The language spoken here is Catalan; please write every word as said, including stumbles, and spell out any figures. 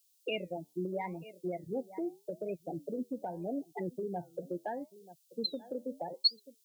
Herbes, lianes i arbustos que creixen principalment en climes tropicals i subtropicals.